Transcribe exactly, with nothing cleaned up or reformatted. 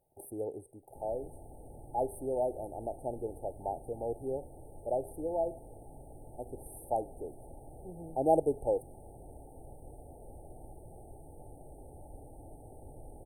feel is because I feel like, and I'm not trying to get into like macho mode here, but I feel like I could fight Jake. Mm-hmm. I'm not a big person.